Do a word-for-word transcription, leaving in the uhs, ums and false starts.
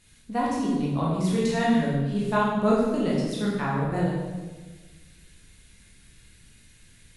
That evening on his return home, he found both the letters from Arabella.